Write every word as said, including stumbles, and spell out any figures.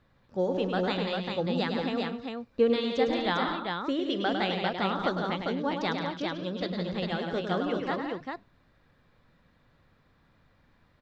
của viện bảo tàng này cũng giảm theo. Điều này cho thấy rõ phía viện bảo tàng đã có phần phản ứng quá chậm những tình hình thay đổi cơ cấu du khách.